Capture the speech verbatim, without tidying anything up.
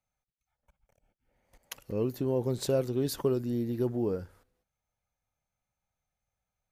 L'ultimo concerto che ho visto è quello di Ligabue.